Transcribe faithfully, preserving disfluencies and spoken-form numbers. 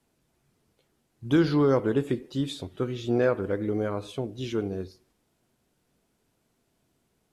Deux joueurs de l'effectif sont originaires de l'agglomération dijonnaise.